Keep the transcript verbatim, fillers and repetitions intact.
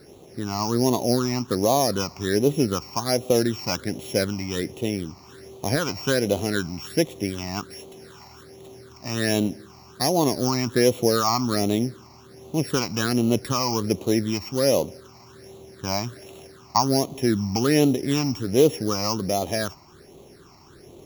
You know, we want to orient the rod up here. This is a five thirty-second seventy eighteen. I have it set at one hundred sixty amps, and I want to orient this where I'm running. I'm going to set it down in the toe of the previous weld. Okay? I want to blend into this weld about half